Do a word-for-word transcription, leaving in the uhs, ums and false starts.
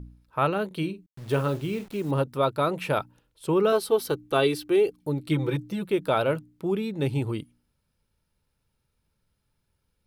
हालाँकि, जहाँगीर की महत्वाकांक्षा सोलह सौ सत्ताईस में उनकी मृत्यु के कारण पूरी नहीं हुई।